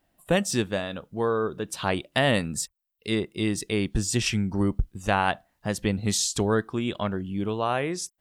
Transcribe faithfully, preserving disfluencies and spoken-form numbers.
Offensive end were the tight ends. It is a position group that has been historically underutilized.